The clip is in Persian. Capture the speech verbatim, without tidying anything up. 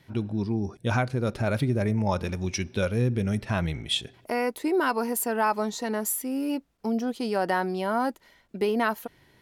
دو گروه یا هر تعداد طرفی که در این معادله وجود داره به نوعی تعمیم میشه. توی مباحث روانشناسی اونجور که یادم میاد به این افراد